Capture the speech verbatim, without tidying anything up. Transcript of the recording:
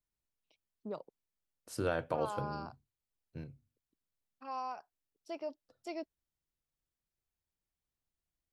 有是来保它存，嗯，它这个这个